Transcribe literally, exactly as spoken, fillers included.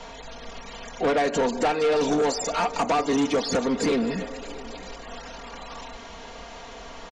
whether it was Daniel who was about the age of seventeen,